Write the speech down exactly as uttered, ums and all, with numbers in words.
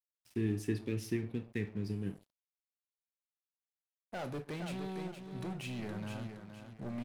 Vocês passeiam quanto tempo, mais ou menos? Ah, depende, ah, depende do dia, do né? Dia, né?